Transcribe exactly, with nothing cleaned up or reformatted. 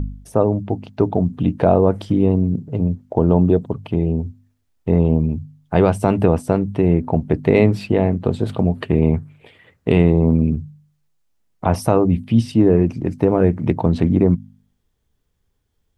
Ha estado un poquito complicado aquí en, en Colombia porque em, hay bastante, bastante competencia, entonces como que em, ha estado difícil el, el tema de, de conseguir em-